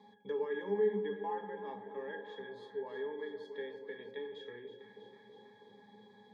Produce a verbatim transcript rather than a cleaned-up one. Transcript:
The Wyoming Department of Corrections, Wyoming State Penitentiary,